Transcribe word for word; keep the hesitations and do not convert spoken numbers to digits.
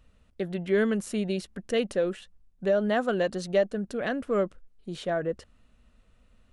"If the Germans see these potatoes, they'll never let us get them to Antwerp," he shouted.